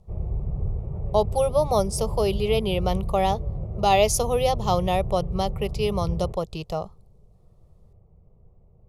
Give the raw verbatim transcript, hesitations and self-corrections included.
অপূৰ্ব মঞ্চশৈলীৰে নিৰ্মাণ কৰা বাৰেচহৰীয়া ভাওনাৰ পদ্মাকৃতিৰ মণ্ডপটিত